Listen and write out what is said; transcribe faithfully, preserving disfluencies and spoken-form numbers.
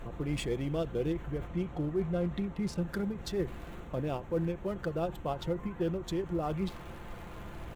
આપણી શેરીમાં દરેક વ્યક્તિ કોવિડ નાઇન્ટીનથી સંક્રમિત છે અને આપણને પણ કદાચ પાછળથી તેનો ચેપ લાગી